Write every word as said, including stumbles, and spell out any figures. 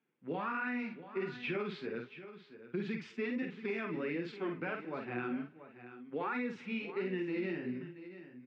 Why is Joseph, whose extended family is from Bethlehem, why is he in an inn